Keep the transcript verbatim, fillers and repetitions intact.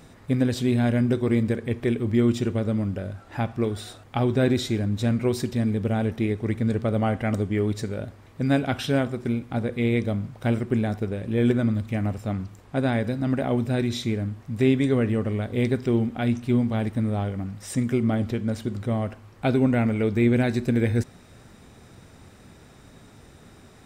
ഇന്നലെ ശ്രീഹ രണ്ട് കൊറിയന്ത്യർ എട്ടിൽ ഉപയോഗിച്ചൊരു പദമുണ്ട്, ഹാപ്ലോസ്. ഔദാര്യശീലം, ജനറോസിറ്റി ആൻഡ് ലിബറാലിറ്റിയെ കുറിക്കുന്നൊരു പദമായിട്ടാണ് അത് ഉപയോഗിച്ചത്. എന്നാൽ അക്ഷരാർത്ഥത്തിൽ അത് ഏകം, കലർപ്പില്ലാത്തത്, ലളിതമെന്നൊക്കെയാണ് അർത്ഥം. അതായത് നമ്മുടെ ഔദാര്യശീലം ദൈവിക വഴിയോടുള്ള ഏകത്വവും ഐക്യവും പാലിക്കുന്നതാകണം, സിംഗിൾ മൈൻഡഡ്നെസ് വിത്ത് ഗോഡ്. അതുകൊണ്ടാണല്ലോ ദൈവരാജ്യത്തിന്റെ രഹസ്യം